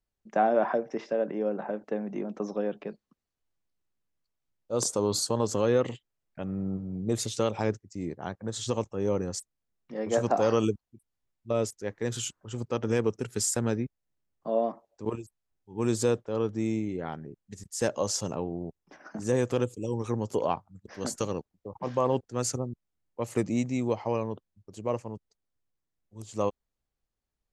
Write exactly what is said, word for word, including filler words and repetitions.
انت عا- حابب تشتغل ايه ولا حابب تعمل ايه وانت صغير كده؟ يا اسطى بص، وانا صغير كان نفسي اشتغل حاجات كتير. يعني كان نفسي اشتغل طيار يا اسطى. يا بشوف جدع. الطياره اللي لا يا اسطى، يعني كان نفسي أش- بشوف الطياره اللي هي بتطير في السما دي. اه. تقول بقول ازاي الطياره دي يعني بتتساق اصلا، او ازاي هي طارت في الاول من غير ما تقع. انا كنت بستغرب، كنت بحاول بقى انط مثلا وافرد ايدي واحاول انط، ما كنتش بعرف انط. ما كنتش لو